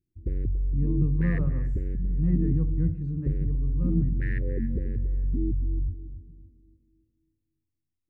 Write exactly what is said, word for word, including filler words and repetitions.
Yıldızlar arası. Neydi? Yok, gökyüzündeki yıldızlar mıydı?